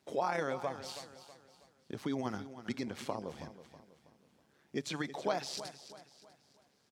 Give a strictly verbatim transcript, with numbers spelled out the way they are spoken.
require of us if we want to begin to follow him. It's a request